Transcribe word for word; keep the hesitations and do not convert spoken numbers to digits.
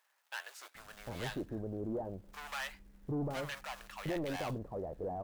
อ่านหนังสือพิมพ์วันนี้หรือยังรู้ไหมรู้ไหมเรื่องนั้นกลายเป็นเขาใหญ่ไปแล้ว